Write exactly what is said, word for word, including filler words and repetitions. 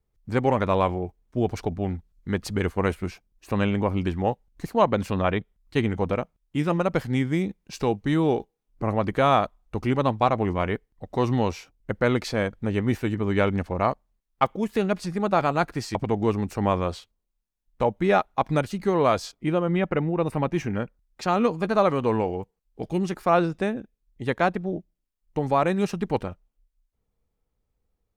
δεν μπορώ να καταλάβω πού αποσκοπούν με τις συμπεριφορές τους στον ελληνικό αθλητισμό, και όχι μόνο απέναντι στον Άρη και γενικότερα. Είδαμε ένα παιχνίδι στο οποίο πραγματικά το κλίμα ήταν πάρα πολύ βαρύ. Ο κόσμος επέλεξε να γεμίσει το γήπεδο για άλλη μια φορά. Ακούστηκαν κάποια συνθήματα αγανάκτηση από τον κόσμο της ομάδας, τα οποία από την αρχή κιόλας είδαμε μια πρεμούρα να σταματήσουν. Ξαναλέω, δεν καταλαβαίνω τον λόγο. Ο κόσμος εκφράζεται για κάτι που τον βαραίνει όσο τίποτα.